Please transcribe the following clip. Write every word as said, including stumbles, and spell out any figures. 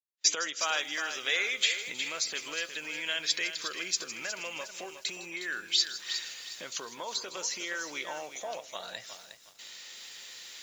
thirty-five years of age, and you must have lived in the United States for at least a minimum of fourteen years. And for most of us here, we all qualify.